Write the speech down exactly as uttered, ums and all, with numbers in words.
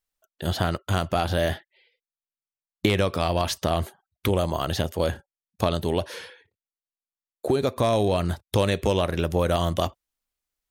jos hän, hän pääsee Edokaa vastaan tulemaan, niin sieltä voi paljon tulla. Kuinka kauan Tony Pollardille voidaan antaa